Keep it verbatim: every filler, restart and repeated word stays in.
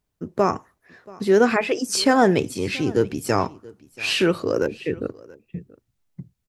很棒。我觉得还是一千万美金是一个比较适合的这个。